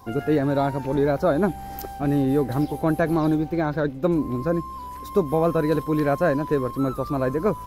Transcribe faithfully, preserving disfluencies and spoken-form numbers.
त्यही हामीहरू आँखा पोलिरहेछ होइन। अनि यो घामको कन्ट्याक्टमा आउने बित्तिकै आँखा एकदम हुन्छ नि यस्तो बवाल तरिकाले पोलिरहेछ होइन, त्यही भएर चाहिँ मैले चस्मा लगाइदिएको।